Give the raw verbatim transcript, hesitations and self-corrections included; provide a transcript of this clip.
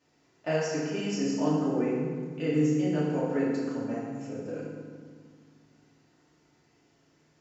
As the case is ongoing, it is inappropriate to comment further.